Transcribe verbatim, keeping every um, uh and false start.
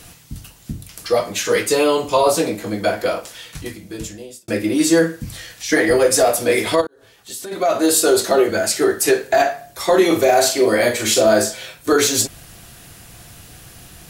Dropping straight down, pausing, and coming back up. You can bend your knees to make it easier, straighten your legs out to make it harder. Just think about this though as cardiovascular tip, cardiovascular exercise versus